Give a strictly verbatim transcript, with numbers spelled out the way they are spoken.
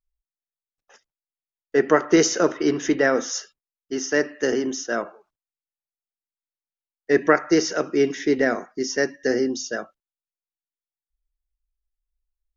"A practice of infidels," he said to himself. "A practice of infidels," he said to himself.